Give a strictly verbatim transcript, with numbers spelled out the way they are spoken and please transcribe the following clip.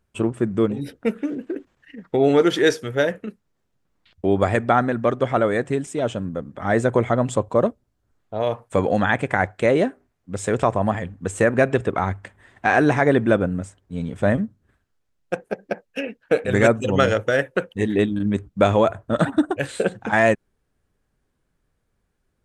مشروب في الدنيا. هو ملوش اسم، فاهم. وبحب اعمل برضو حلويات هيلسي عشان ببقى عايز اكل حاجه مسكره. اه. فبقوم عاكك عكايه، بس هي بيطلع طعمها حلو، بس هي بجد بتبقى عكه. اقل حاجه اللي بلبن مثلا، يعني فاهم. بجد والله. المتدرمغه، فاهم. ال- المتبهوأ. عادي.